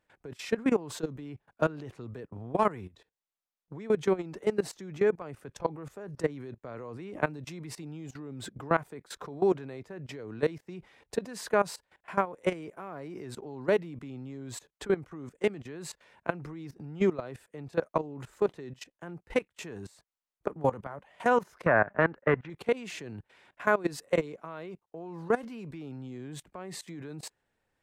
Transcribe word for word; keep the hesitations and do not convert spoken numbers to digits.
but should we also be a little bit worried? We were joined in the studio by photographer David Barodi and the G B C Newsroom's graphics coordinator Joe Lathy to discuss how A I is already being used to improve images and breathe new life into old footage and pictures. But what about healthcare and education? How is A I already being used by students